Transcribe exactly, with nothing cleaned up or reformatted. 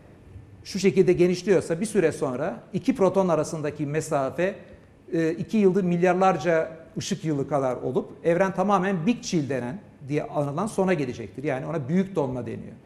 şu şekilde genişliyorsa bir süre sonra iki proton arasındaki mesafe iki yılda milyarlarca ışık yılı kadar olup evren tamamen Big Chill denen diye anılan sona gelecektir. Yani ona büyük donma deniyor.